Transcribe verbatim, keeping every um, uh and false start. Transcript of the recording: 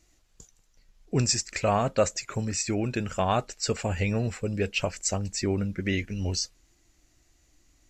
Uns ist klar, dass die Kommission den Rat zur Verhängung von Wirtschaftssanktionen bewegen muss.